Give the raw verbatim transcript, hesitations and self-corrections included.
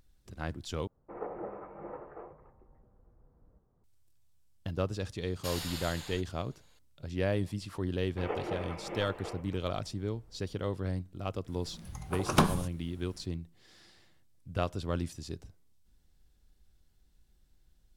En hij doet zo. En dat is echt je ego die je daarin tegenhoudt. Als jij een visie voor je leven hebt dat jij een sterke, stabiele relatie wil, zet je eroverheen, laat dat los, wees de verandering die je wilt zien. Dat is waar liefde zit.